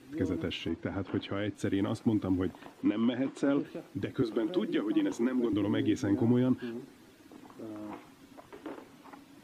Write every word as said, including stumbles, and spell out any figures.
következetesség. Tehát, hogyha egyszer én azt mondtam, hogy nem mehetsz el, de közben tudja, hogy én ezt nem gondolom egészen komolyan,